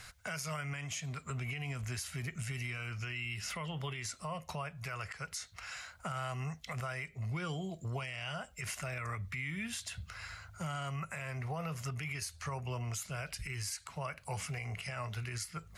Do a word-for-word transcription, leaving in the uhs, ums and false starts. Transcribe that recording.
As I mentioned at the beginning of this vid- video, the throttle bodies are quite delicate. Um, they will wear if they are abused. Um, and one of the biggest problems that is quite often encountered is that